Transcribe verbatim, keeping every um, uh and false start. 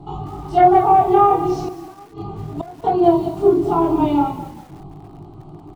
Canavarlar dişi vatanı kurtarmaya.